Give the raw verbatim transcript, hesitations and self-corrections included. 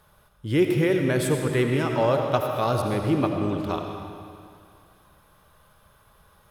یہ کھیل میسوپوٹیمیا اور قفقاز میں بھی مقبول تھا۔